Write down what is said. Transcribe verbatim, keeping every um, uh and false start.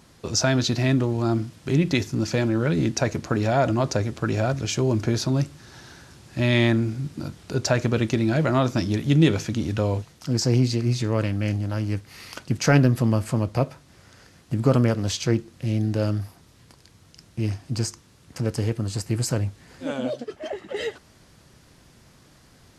The same as you'd handle um, any death in the family, really. You'd take it pretty hard, and I'd take it pretty hard for sure, and personally. And it'd take a bit of getting over, and I don't think you'd, you'd never forget your dog. Like I say, he's your, he's your right hand man. You know, you've you've trained him from a from a pup. You've got him out in the street, and um, yeah, just for that to happen is just devastating. Yeah.